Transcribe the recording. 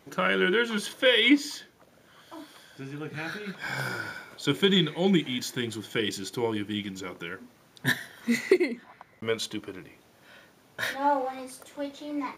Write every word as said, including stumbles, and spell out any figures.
Tyler, there's his face. Does he look happy? So Fitting only eats things with faces to all you vegans out there. I meant stupidity. No, when it's twitching, that